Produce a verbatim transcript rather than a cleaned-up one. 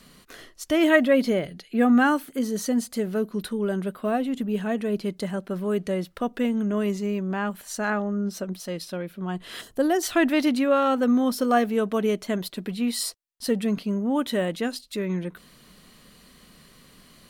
Stay hydrated. Your mouth is a sensitive vocal tool and requires you to be hydrated to help avoid those popping, noisy mouth sounds. I'm so sorry for mine. The less hydrated you are, the more saliva your body attempts to produce, so drinking water just during rec-